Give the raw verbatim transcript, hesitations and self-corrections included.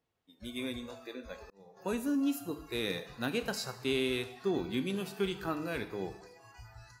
右上に載ってるんだけど、ポイズンニストって投げた射程と弓の飛距離考えると